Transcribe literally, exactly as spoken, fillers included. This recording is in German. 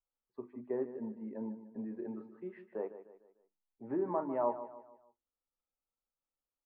so viel Geld in, die, in, in diese Industrie steckt, will man ja auch